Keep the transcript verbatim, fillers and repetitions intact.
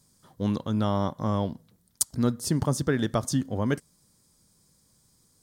On, on a un, un, notre team principal, il est parti. On va mettre